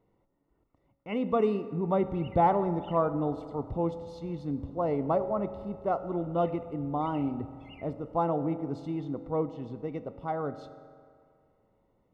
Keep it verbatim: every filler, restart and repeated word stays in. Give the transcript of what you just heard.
Anybody who might be battling the Cardinals for postseason play might want to keep that little nugget in mind as the final week of the season approaches. If they get the Pirates